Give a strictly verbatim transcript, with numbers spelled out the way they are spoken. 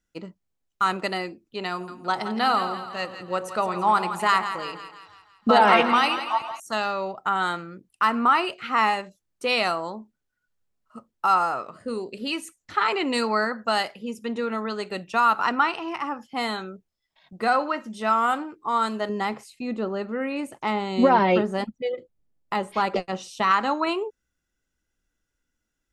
I'm gonna, you know, let him know that what's going on exactly. But right. I might also, um, I might have Dale, uh, who he's kind of newer, but he's been doing a really good job. I might have him go with John on the next few deliveries and right. present it as like a shadowing.